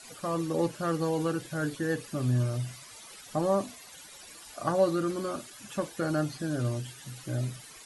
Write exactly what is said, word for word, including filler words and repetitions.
Şu anda o tarz havaları tercih etmem ya. Ama hava durumunu çok da önemsemiyorum açıkçası yani.